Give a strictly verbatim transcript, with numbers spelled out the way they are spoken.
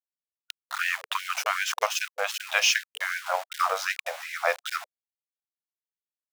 Айыптоочу өз көрсөтмөсүндө шектүүнүн карыз экендигин айткан.